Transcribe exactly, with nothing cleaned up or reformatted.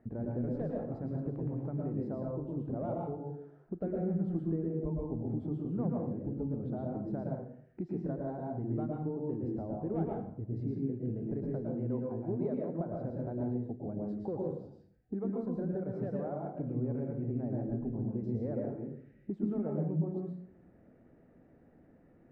central de reserva, o sea, no estemos muy familiarizados con su trabajo, o tal vez nos resulte un poco confuso su nombre, al punto que nos haga pensar que se trata del Banco del Estado peruano, es decir, el que le presta dinero al gobierno para hacer tales o cuales cosas. El Banco Central de Reserva, a que me voy a referir en adelante como el B C R, es un organismo